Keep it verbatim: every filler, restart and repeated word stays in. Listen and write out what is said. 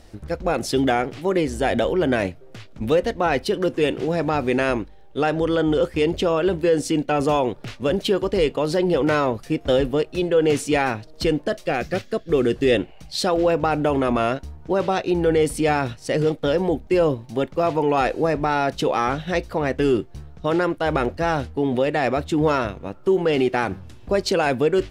Các bạn xứng đáng vô địch giải đấu lần này. Với thất bại trước đội tuyển U hai ba Việt Nam, lại một lần nữa khiến cho huấn luyện viên Sintayong vẫn chưa có thể có danh hiệu nào khi tới với Indonesia trên tất cả các cấp độ đội tuyển. Sau U hai ba Đông Nam Á, U hai ba Indonesia sẽ hướng tới mục tiêu vượt qua vòng loại U hai ba châu Á hai không hai tư. Họ nằm tại bảng K cùng với Đài Bắc Trung Hoa và Turkmenistan. Quay trở lại với đội